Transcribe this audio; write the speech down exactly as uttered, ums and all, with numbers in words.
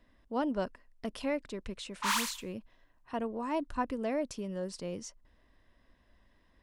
One book, a character picture from history, had a wide popularity in those days.